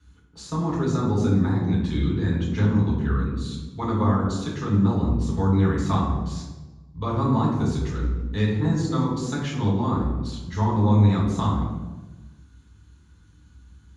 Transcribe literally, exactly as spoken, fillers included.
somewhat resembles in magnitude and general appearance one of our citron melons of ordinary size. But unlike the citron, it has no sectional lines drawn along the outside.